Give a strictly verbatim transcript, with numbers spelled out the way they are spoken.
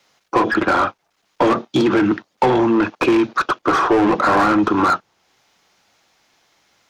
Popula, or even on the Cape to perform around the map.